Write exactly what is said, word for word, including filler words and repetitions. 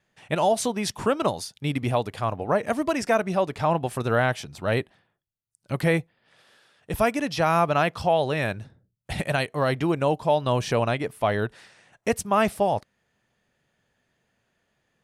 And also these criminals need to be held accountable, right? Everybody's got to be held accountable for their actions, right? Okay. If I get a job and I call in and I, or I do a no call, no show and I get fired, it's my fault.